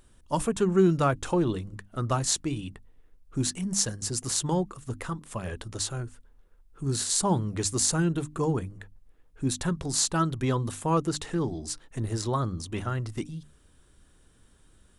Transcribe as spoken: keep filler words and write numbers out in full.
Offer to ruin thy toiling and thy speed, whose incense is the smoke of the campfire to the south, whose song is the sound of going, whose temples stand beyond the farthest hills in his lands behind the east.